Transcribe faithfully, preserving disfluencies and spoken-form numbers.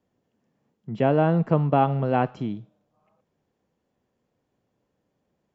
Jalan Kembang Melati